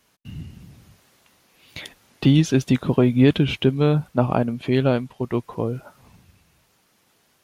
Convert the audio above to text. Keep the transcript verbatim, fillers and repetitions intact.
Dies ist die korrigierte Stimme nach einem Fehler im Protokoll.